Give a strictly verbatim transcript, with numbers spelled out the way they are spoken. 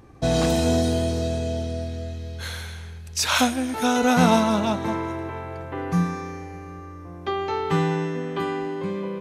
잘 가라.